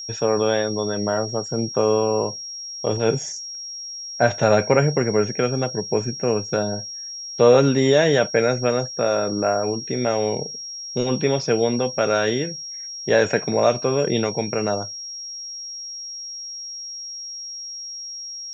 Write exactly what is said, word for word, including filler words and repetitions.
desorden, donde más hacen todo, o sea, es, hasta da coraje porque parece que lo hacen a propósito, o sea, todo el día y apenas van hasta la última o un último segundo para ir y a desacomodar todo y no compra nada.